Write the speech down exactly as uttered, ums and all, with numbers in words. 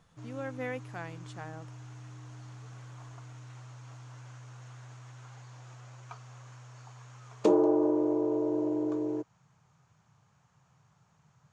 You are very kind, child.